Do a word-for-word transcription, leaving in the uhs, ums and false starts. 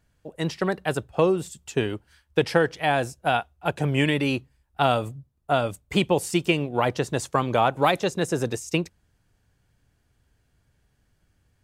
instrument as opposed to the church as uh, a community of, of people seeking righteousness from God. Righteousness is a distinct